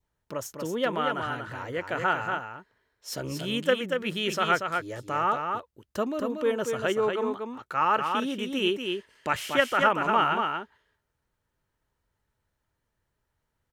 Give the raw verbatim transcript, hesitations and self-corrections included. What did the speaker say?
प्रस्तूयमानः गायकः सङ्गीतविद्भिः सह कियता उत्तमरूपेण सहयोगम् अकार्षीदिति पश्यतः मम